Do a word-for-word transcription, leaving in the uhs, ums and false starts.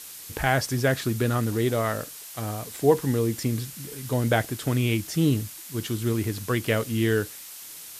In the past, he's actually been on the radar uh, for Premier League teams going back to twenty eighteen, which was really his breakout year